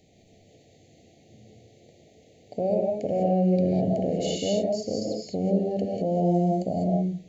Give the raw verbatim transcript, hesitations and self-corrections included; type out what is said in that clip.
как правильно обращаться с повербанком.